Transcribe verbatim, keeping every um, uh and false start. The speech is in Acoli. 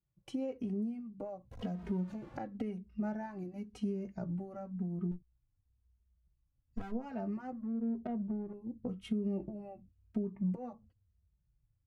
tye inyim bok latuke adek ma rangine tye aburaburu. Lawala ma buru aburu ocungo umo but bok